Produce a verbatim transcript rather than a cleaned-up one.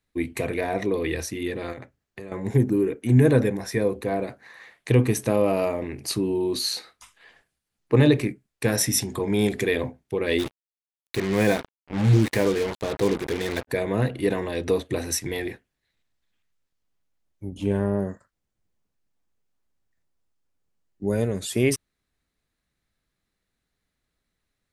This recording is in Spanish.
y cargarlo y así era, era muy duro. Y no era demasiado cara. Creo que estaba mm, sus, ponele que casi cinco mil, creo, por ahí, que no era muy caro, digamos, para todo lo que tenía en la cama y era una de dos plazas y media. Ya, bueno, sí,